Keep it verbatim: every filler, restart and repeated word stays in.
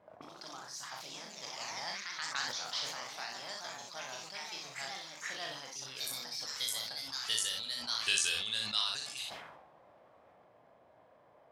مؤتمر صحفيا كالآن عن الأنشطة والفعاليات المقررة تنفيذها خلال هذه المناسبة. تزامنا مع بدء